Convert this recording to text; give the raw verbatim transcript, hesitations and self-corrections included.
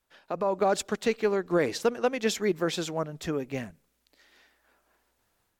about God's particular grace. Let me, let me just read verses one and two again.